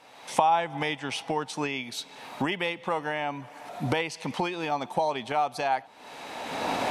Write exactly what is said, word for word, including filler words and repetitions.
Five major sports leagues, rebate program based completely on the Quality Jobs Act.